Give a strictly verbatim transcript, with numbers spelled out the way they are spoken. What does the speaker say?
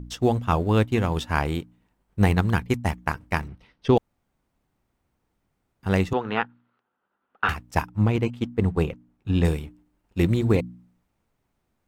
ช่วง power ที่เราใช้ในน้ำหนักที่แตกต่างกันช่วงอะไรช่วงเนี้ยอาจจะไม่ได้คิดเป็นเวทเลยหรือมีเวท